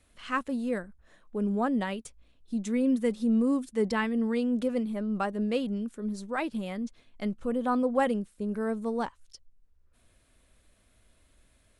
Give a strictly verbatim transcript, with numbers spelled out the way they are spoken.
half a year, when one night he dreamed that he moved the diamond ring given him by the maiden from his right hand and put it on the wedding finger of the left.